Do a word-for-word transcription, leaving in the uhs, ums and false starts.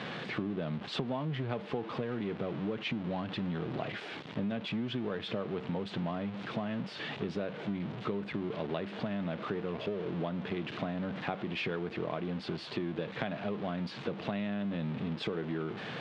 through them, so long as you have full clarity about what you want in your life. And that's usually where I start with most of my clients, is that we go through a life plan. I've created a whole one-page planner, happy to share with your audiences too, that kind of outlines the plan and in sort of your